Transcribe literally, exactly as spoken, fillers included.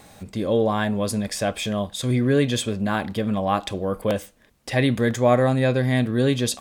The O-line wasn't exceptional, so he really just was not given a lot to work with. Teddy Bridgewater, on the other hand, really just